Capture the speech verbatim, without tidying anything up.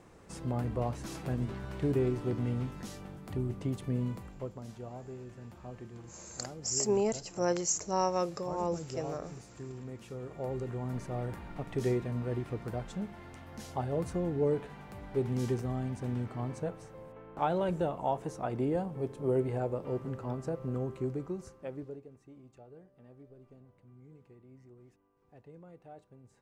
My boss spent two days with me to teach me what my job is and how to do it. Смерть Владислава Галкина. To make sure all the drawings are up to date and ready for production. I also work with new designs and new concepts. I like the office idea, which where we have an open concept, no cubicles. Everybody can see each other and everybody can communicate easily. At A M I Attachments,